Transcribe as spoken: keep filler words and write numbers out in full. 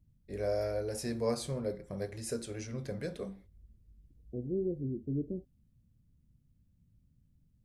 Et la, la célébration, la, enfin, la glissade sur les genoux, t'aimes bien toi? En vrai, ouais, ça me- ça me tente.